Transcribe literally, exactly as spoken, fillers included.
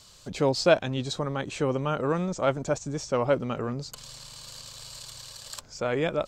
which are all set, and you just want to make sure the motor runs. I haven't tested this, so I hope the motor runs. So yeah, that,